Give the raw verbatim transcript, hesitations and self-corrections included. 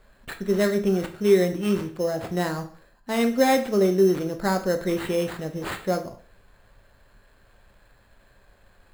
because everything is clear and easy for us now, I am gradually losing a proper appreciation of his struggle.